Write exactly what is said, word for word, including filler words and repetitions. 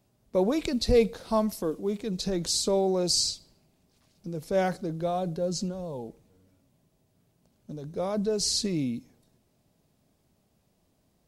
But we can take comfort, we can take solace in the fact that God does know and that God does see.